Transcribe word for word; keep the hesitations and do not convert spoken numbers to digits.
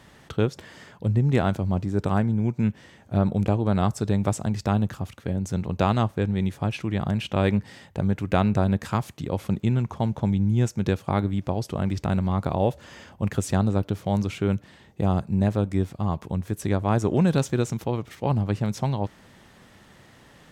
triffst und nimm dir einfach mal diese drei Minuten, ähm, um darüber nachzudenken, was eigentlich deine Kraftquellen sind. Und danach werden wir in die Fallstudie einsteigen, damit du dann deine Kraft, die auch von innen kommt, kombinierst mit der Frage, wie baust du eigentlich deine Marke auf? Und Christiane sagte vorhin so schön, ja, never give up. Und witzigerweise, ohne dass wir das im Vorfeld besprochen haben, weil ich habe einen Song raus